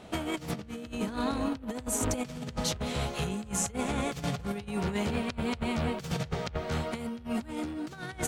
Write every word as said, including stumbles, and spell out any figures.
Beyond the stage, he's everywhere. And when my